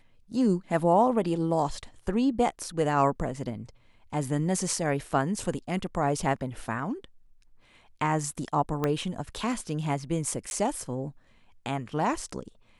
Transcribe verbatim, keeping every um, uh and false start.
You have already lost three bets with our president, as the necessary funds for the enterprise have been found, as the operation of casting has been successful, and lastly,